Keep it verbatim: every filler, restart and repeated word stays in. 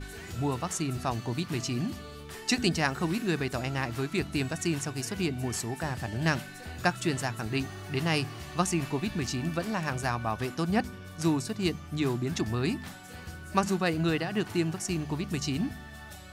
mua vaccine phòng Covid mười chín. Trước tình trạng không ít người bày tỏ e ngại với việc tiêm vaccine sau khi xuất hiện một số ca phản ứng nặng, các chuyên gia khẳng định đến nay vaccine Covid mười chín vẫn là hàng rào bảo vệ tốt nhất dù xuất hiện nhiều biến chủng mới. Mặc dù vậy, người đã được tiêm vaccine Covid mười chín